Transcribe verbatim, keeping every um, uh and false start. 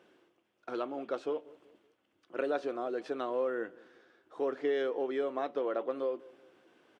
Hablamos de un caso relacionado al ex senador Jorge Oviedo Mato, ¿verdad? Cuando